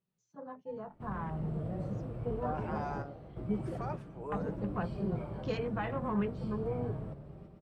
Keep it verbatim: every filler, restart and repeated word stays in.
Só naquele atalho, deixa eu explicar. Ah, por favor. Você pode, que ele vai normalmente no